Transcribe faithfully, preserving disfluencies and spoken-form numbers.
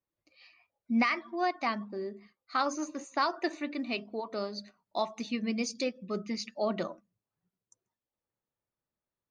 Nanhua Temple houses the South African headquarters of the Humanistic Buddhist Order.